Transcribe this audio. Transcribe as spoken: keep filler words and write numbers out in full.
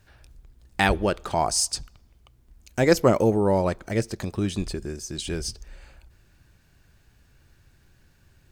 At what cost? I guess my overall, like, I guess the conclusion to this is just